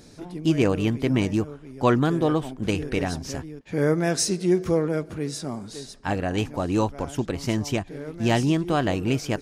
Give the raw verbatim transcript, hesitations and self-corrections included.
y de Oriente Medio, colmándolos de esperanza. Agradezco a Dios por su presencia y aliento a la Iglesia